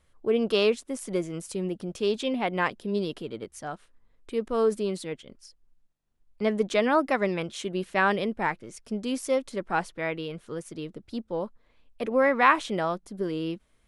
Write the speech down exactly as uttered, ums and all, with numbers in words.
would engage the citizens to whom the contagion had not communicated itself to oppose the insurgents, and if the general government should be found in practice conducive to the prosperity and felicity of the people, it were irrational to believe